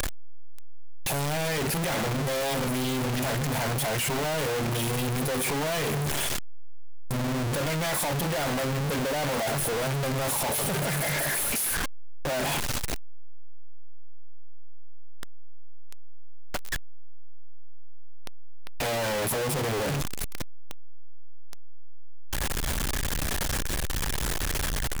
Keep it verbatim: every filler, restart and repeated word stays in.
ใช่ทุกอย่างมันเดิมมีมีทางทางสายช่วยมีมีตัวช่วยแต่ไม่แม่ของทุกอย่างมันเป็นไปได้หมดแล้วผมว่าเป็นแม่ของเออเขาสนุกเลย